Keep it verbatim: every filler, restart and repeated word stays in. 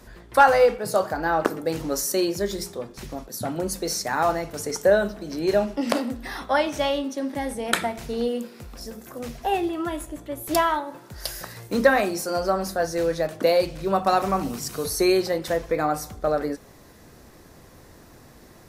Fala aí pessoal do canal, tudo bem com vocês? Hoje eu estou aqui com uma pessoa muito especial, né, que vocês tanto pediram. Oi gente, um prazer estar aqui junto com ele, mais que especial. Então é isso, nós vamos fazer hoje a tag de uma palavra, uma música. Ou seja, a gente vai pegar umas palavrinhas